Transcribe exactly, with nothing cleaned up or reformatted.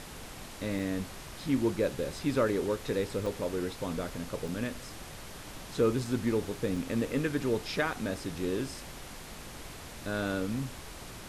and he will get this. He's already at work today, so he'll probably respond back in a couple minutes. So this is a beautiful thing. And the individual chat messages, um,